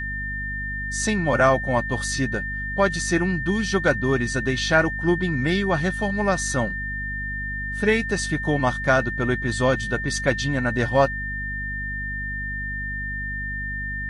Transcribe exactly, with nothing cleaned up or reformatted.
Sem moral com a torcida, pode ser um dos jogadores a deixar o clube em meio à reformulação. Freitas ficou marcado pelo episódio da piscadinha na derrota